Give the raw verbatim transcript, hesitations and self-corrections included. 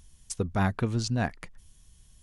the back of his neck.